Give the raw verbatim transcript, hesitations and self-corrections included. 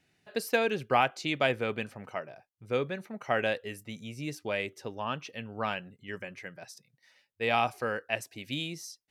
Episode is brought to you by Vauban from Carta. Vauban from Carta is the easiest way to launch and run your venture investing. They offer S P Vs,